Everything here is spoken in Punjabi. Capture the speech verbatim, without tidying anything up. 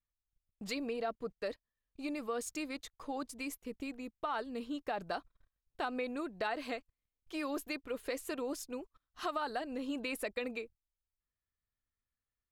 ਜੇ ਮੇਰਾ ਪੁੱਤਰ ਯੂਨੀਵਰਸਿਟੀ ਵਿੱਚ ਖੋਜ ਦੀ ਸਥਿਤੀ ਦੀ ਭਾਲ ਨਹੀਂ ਕਰਦਾ, ਤਾਂ ਮੈਨੂੰ ਡਰ ਹੈ ਕੀ ਉਸ ਦੇ ਪ੍ਰੋਫੈਸਰ ਉਸ ਨੂੰ ਹਵਾਲਾ ਨਹੀਂ ਦੇ ਸਕਣਗੇ।